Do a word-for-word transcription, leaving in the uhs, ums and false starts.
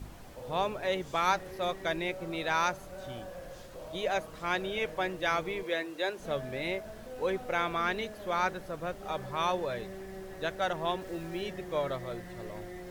हम एहि बातसँ कनेक निराश छी कि स्थानीय पंजाबी व्यंजनसभमे ओहि प्रामाणिक स्वाद सभक अभाव अछि जकर हम उम्मीद कऽ रहल छलहुँ।